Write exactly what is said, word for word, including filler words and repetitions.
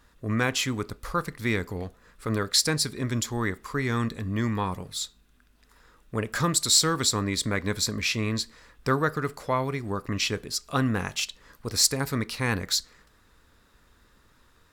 will match you with the perfect vehicle from their extensive inventory of pre-owned and new models. When it comes to service on these magnificent machines, their record of quality workmanship is unmatched, with a staff of mechanics